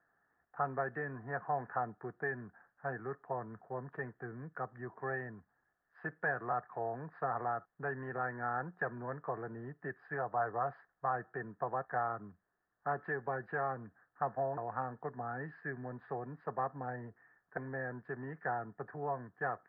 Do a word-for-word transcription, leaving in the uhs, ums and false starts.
ท่านไบเดนเรียกร้องท่านปูตินให้ลดผ่อนความเข่งตึงกับยูเครนสิบแปดรัฐของสหรัฐได้มีรายงานจำนวนกรณีติดเชื้อไวรัสหลายเป็นประวัติการอาเซอร์ไบจานรับรองเอาห่างกฎหมายสื่อมวลชนฉบับใหม่ทั้งแม้นจะมีการประท้วงจาก